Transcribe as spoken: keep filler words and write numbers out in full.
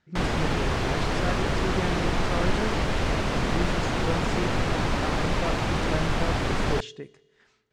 Gleichzeitig zugänglich sollte. Dieses Prinzip einfach getrennt wird, ist richtig.